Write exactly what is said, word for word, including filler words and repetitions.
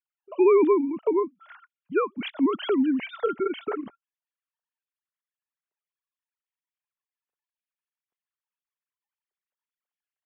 Tamam tamam. Yapmıştım akşam yemiştik arkadaşlarla.